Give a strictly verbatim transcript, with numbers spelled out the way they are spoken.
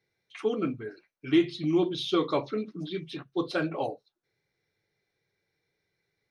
schonen will, lädt sie nur bis ca. fünfundsiebzig Prozent auf.